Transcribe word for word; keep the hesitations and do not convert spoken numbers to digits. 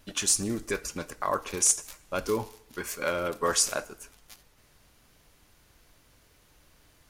You just knew that met artist Bado with uh, verse added.